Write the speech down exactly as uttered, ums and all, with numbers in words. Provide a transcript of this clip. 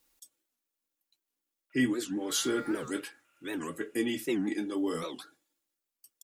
He was more certain of it than of anything in the world.